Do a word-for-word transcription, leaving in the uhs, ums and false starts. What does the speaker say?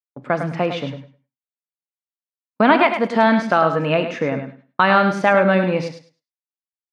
or presentation. When I get to the turnstiles in the atrium, I unceremonious